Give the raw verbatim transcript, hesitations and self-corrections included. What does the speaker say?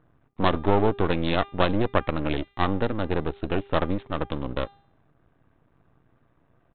മർഗോവോ തുടങ്ങിയ വലിയ പട്ടണങ്ങളിൽ അന്തർനഗര ബസ്സുകൾ സർവീസ് നടത്തുന്നുണ്ട്.